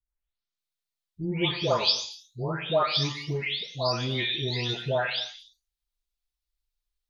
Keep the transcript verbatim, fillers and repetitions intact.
Even so, once that instinct uh, used in an attack